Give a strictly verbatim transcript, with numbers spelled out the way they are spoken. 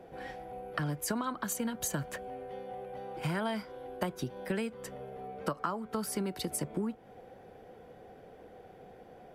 Ale co mám asi napsat? Hele, tati, klid, to auto si mi přece půjde.